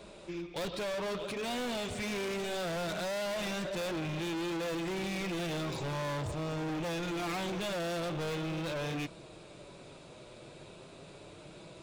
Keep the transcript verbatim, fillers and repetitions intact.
وتركنا فيها آية للذين يخافون العذاب الأليم.